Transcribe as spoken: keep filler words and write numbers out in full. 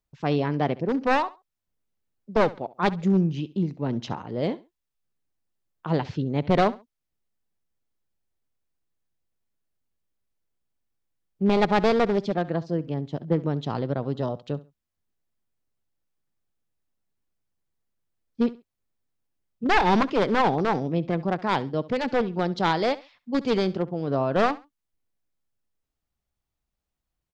fai andare per un po', dopo aggiungi il guanciale, alla fine però. Nella padella dove c'era il grasso del, ghiancia- del guanciale, bravo Giorgio. Sì. No, ma che no, no, mentre è ancora caldo. Appena togli il guanciale, butti dentro il pomodoro.